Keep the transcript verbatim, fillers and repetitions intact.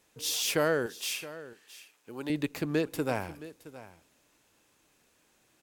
church. And we need to commit to that.